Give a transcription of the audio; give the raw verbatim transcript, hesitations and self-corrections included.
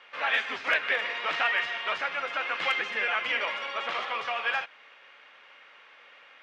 Dale en tu frente, lo sabes, los años no están tan fuertes y te da miedo. Nos hemos colocado delante.